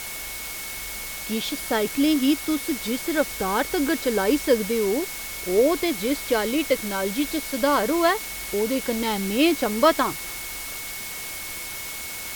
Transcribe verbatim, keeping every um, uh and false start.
किश साइकलें गी तुस जिस रफ्तार तगर चलाई सकदे ओ ओह् ते जिस चाल्ली टैक्नालोजी च सुधार होआ ऐ, ओह्दे कन्नै में चंभत आं।